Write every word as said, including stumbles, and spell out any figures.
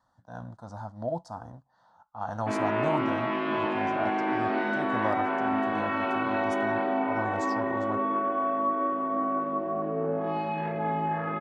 them because I have more time, uh, and also I know them because I t- we take a lot of time together to understand what are your struggles, what